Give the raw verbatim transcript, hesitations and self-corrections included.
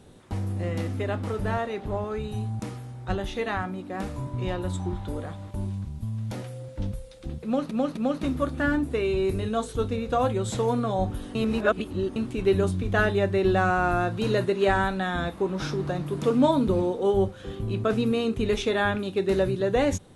eh, per approdare poi alla ceramica e alla scultura. Molto, molto, molto importante nel nostro territorio sono i movimenti delle Ospitalia della Villa Adriana, conosciuta in tutto il mondo, o i pavimenti, le ceramiche della Villa d'Este.